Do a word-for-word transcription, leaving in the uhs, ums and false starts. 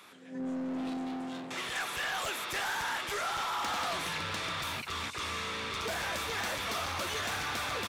Philistine rules. This is for you.